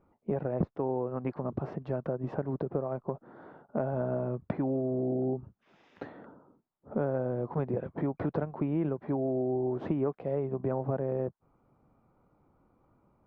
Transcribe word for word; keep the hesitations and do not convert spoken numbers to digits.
il resto non dico una passeggiata di salute, però ecco, eh, più, eh, come dire, più, più tranquillo, più sì, ok, dobbiamo fare